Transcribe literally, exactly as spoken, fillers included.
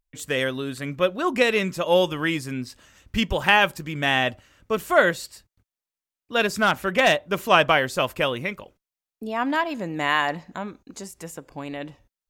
which they are losing, but we'll get into all the reasons people have to be mad. But first, let us not forget the fly by herself Kelly Hinkle. Yeah, I'm not even mad. I'm just disappointed.